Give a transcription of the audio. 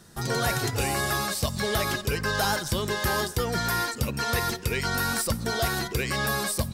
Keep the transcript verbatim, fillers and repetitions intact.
Moleque doido, só moleque doido, tá usando postão. Só moleque doido, só moleque doido, só